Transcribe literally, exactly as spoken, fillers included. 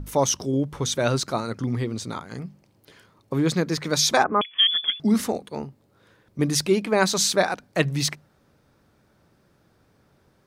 for at skrue på sværhedsgraden af Gloomhaven-scenarier, ikke? Og vi var sådan, at det skal være svært nok udfordret, men det skal ikke være så svært, at vi skal